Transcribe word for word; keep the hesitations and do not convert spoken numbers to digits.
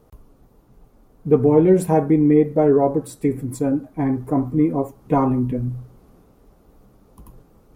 The boilers had been made by Robert Stephenson and Company of Darlington.